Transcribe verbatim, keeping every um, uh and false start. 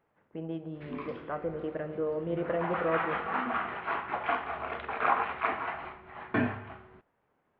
quindi di d'estate mi riprendo, mi riprendo proprio.